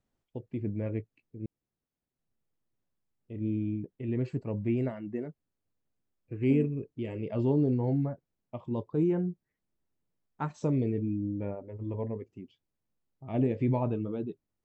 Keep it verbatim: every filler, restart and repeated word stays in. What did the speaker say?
حطي في دماغك إن ال- اللي مش متربيين عندنا غير، يعني اظن ان هم اخلاقيا احسن من ال- من اللي بره بكتير. عالية في بعض المبادئ